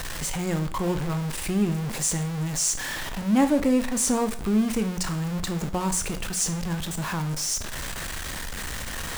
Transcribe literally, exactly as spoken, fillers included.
Miss Hale called her unfeeling for saying this, and never gave herself breathing time till the basket was sent out of the house.